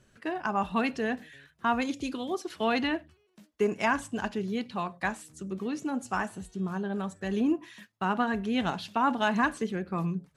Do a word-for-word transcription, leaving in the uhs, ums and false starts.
Aber heute habe ich die große Freude, den ersten Atelier-Talk-Gast zu begrüßen. Und zwar ist das die Malerin aus Berlin, Barbara Gerasch. Barbara, herzlich willkommen.